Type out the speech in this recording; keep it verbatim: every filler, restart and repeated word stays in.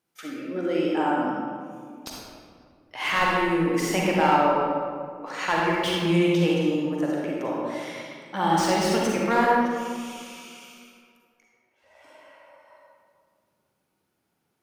really um, have you think about how you're communicating with other people. Uh, so I just want to take a breath.